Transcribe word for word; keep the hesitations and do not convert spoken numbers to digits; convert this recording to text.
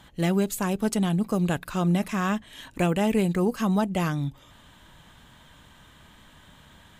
และเว็บไซต์พจนานุกรม .com นะคะเราได้เรียนรู้คำว่าดัง